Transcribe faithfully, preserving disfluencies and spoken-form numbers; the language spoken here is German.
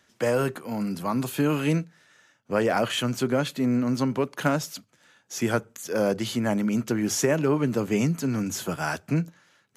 Berg- und Wanderführerin, war ja auch schon zu Gast in unserem Podcast. Sie hat äh, dich in einem Interview sehr lobend erwähnt und uns verraten,